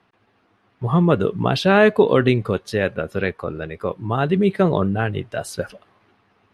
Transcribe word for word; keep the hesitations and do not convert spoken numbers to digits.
މުޙައްމަދު މަޝާއިކު އޮޑިން ކޮއްޗެއަށް ދަތުރެއް ކޮށްލަނިކޮށް މާލިމީކަން އޮންނާނީ ދަސްވެފަ